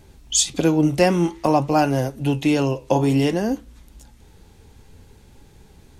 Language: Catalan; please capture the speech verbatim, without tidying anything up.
Si preguntem a la Plana d'Utiel o Villena...